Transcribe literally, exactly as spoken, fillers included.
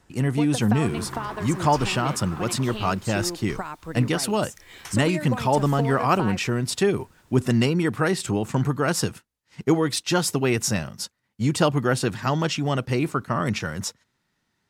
Interviews or news, you call the shots on what's in your podcast queue. And guess what? Now you can call them on your auto insurance too with the Name Your Price tool from Progressive. It works just the way it sounds. You tell Progressive how much you want to pay for car insurance,